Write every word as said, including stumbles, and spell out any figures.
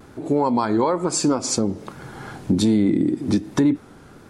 Com a maior vacinação de, de tríplice